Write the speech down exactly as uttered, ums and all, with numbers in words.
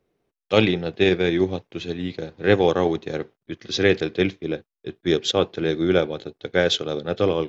Tallinna T V juhatuse liige Revo Raudjärv ütles reedel Delfile, et püüab saatelõigu üle vaadata käesoleva nädala alguses.